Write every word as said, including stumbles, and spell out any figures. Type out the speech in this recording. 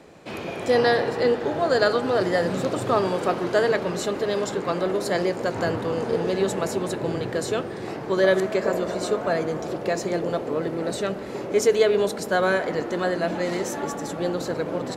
En, en, hubo de las dos modalidades. Nosotros como facultad de la comisión tenemos que cuando algo se alerta tanto en, en medios masivos de comunicación, poder abrir quejas de oficio para identificar si hay alguna probable violación. Ese día vimos que estaba en el tema de las redes este, subiéndose reportes